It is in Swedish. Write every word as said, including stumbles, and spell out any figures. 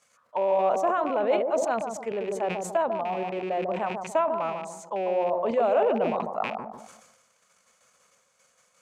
Och så handlade vi och sen så skulle vi så här bestämma om vi ville gå hem tillsammans och, och göra den där maten.